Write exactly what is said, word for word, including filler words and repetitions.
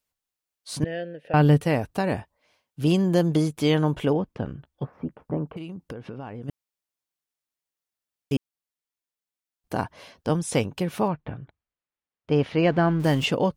Snön faller tätare, vinden biter genom plåten och sikten krymper för varje minut. De sänker farten. Det är fredagen den tjugoåttonde